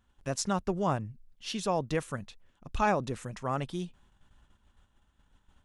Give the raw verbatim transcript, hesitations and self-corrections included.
That's not the one. She's all different. A pile different, Ronicky.